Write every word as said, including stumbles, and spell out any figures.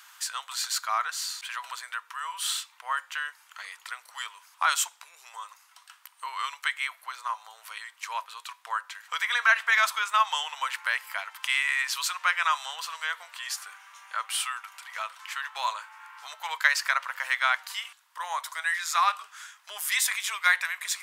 Ambos esses caras. Precisa de algumas Ender Pearls. Porter. Aí, tranquilo. Ah, eu sou burro, mano. Eu, eu não peguei coisa na mão, velho. Idiota. Mas outro Porter. Eu tenho que lembrar de pegar as coisas na mão no modpack, cara. Porque se você não pega na mão, você não ganha conquista. É absurdo, tá ligado? Show de bola. Vamos colocar esse cara pra carregar aqui. Pronto, ficou energizado. Movi isso aqui de lugar também, porque isso aqui